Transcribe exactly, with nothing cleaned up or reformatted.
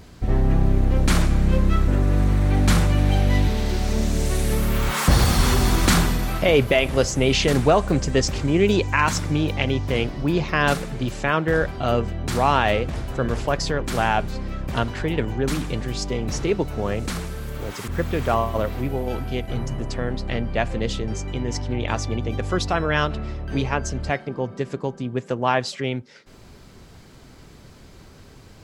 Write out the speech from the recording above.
Hey, Bankless Nation. Welcome to this community Ask Me Anything. We have the founder of Rye from Reflexer Labs um, created a really interesting stablecoin. It's a crypto dollar. We will get into the terms and definitions in this community Ask Me Anything. The first time around, we had some technical difficulty with the live stream.